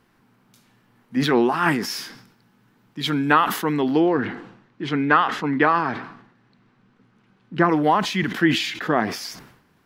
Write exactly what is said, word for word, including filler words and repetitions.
These are lies. These are not from the Lord. These are not from God. God wants you to preach Christ.